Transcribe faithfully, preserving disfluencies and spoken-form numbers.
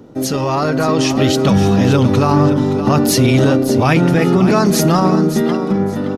Zur Waldau spricht doch hell und klar, hat Ziele weit weg und ganz nah.